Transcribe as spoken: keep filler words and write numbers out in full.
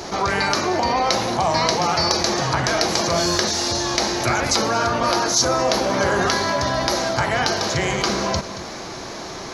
I got stripes that's around my shoulder. I got teeth